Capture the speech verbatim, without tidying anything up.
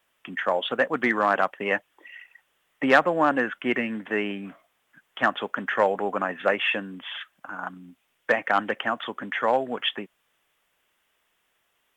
control. So that would be right up there. The other one is getting the council-controlled organisations um, back under council control, which the